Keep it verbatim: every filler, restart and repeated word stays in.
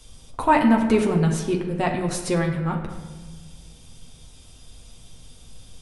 Quite enough devil in us yet without your stirring him up.